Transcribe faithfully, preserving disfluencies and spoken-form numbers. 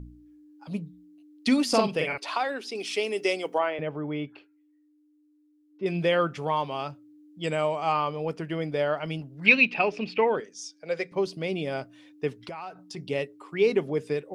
I mean, do something. something. I'm tired of seeing Shane and Daniel Bryan every week in their drama, you know, um, and what they're doing there. I mean, really tell some stories. And I think post-Mania, they've got to get creative with it.